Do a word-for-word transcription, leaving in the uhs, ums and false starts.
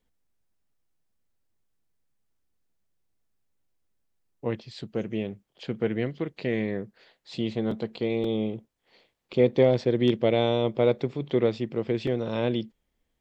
Oye, súper bien, súper bien porque sí se nota que, que te va a servir para, para tu futuro así profesional y